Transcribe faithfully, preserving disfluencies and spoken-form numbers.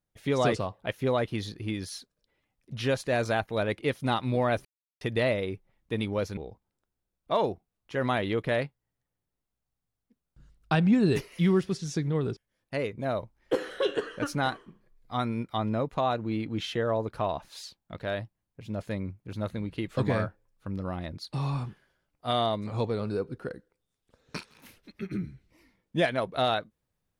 I feel Still like tall. I feel like he's he's just as athletic, if not more athletic today than he was in school. Oh, Jeremiah, you okay? I muted it. You were supposed to just ignore this. Hey, no. That's not on on No Pod we, we share all the coughs, okay? There's nothing there's nothing we keep from okay. our from the Ryans. Oh, um I hope I don't do that with Craig. yeah, no, uh